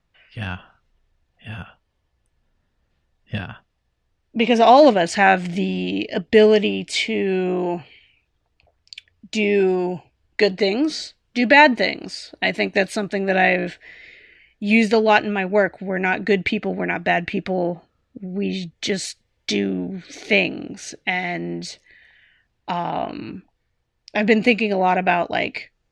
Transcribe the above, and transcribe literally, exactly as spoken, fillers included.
Yeah. Yeah. Yeah. Because all of us have the ability to do good things, do bad things. I think that's something that I've used a lot in my work. We're not good people. We're not bad people. We just do things. And um, I've been thinking a lot about, like,